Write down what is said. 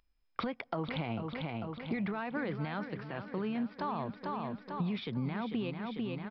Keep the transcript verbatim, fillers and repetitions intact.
Click OK. OK. Your driver is now successfully installed. You should now be able to